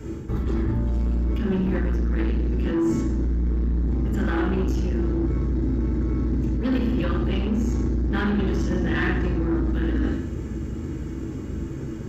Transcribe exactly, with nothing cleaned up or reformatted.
coming here was great because it's allowed me to really feel things, not even just in the acting world, but in the